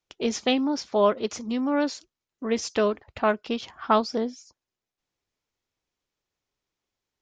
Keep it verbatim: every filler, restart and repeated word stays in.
is famous for its numerous restored Turkish houses.